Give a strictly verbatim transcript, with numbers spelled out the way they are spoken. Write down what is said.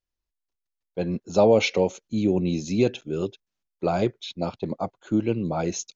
Wenn Sauerstoff ionisiert wird, bleibt nach dem Abkühlen meist